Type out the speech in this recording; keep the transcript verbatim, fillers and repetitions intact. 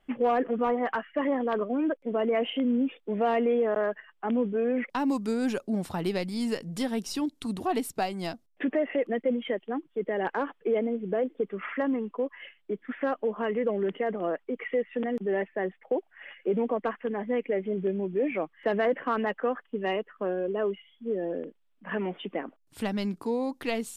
Roanne, on va aller à Ferrières-la-Grande, on va aller à Chény, on va aller euh, à Maubeuge. À Maubeuge, où on fera les valises, direction tout droit l'Espagne. Tout à fait. Nathalie Châtelain, qui est à la harpe, et Anaïs Ball, qui est au flamenco. Et tout ça aura lieu dans le cadre exceptionnel de la salle Stro, et donc en partenariat avec la ville de Maubeuge. Ça va être un accord qui va être euh, là aussi euh, vraiment superbe. Flamenco, classique.